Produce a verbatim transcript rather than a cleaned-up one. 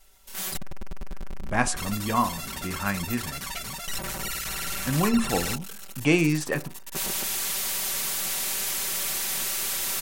Bascom yawned behind his handkerchief, and Wingfold gazed at the